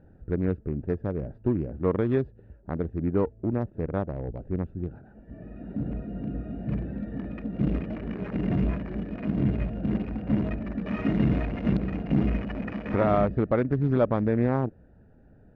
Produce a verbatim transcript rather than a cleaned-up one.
Premios Princesa de Asturias. Los Reyes han recibido una cerrada ovación a su llegada. Tras el paréntesis de la pandemia,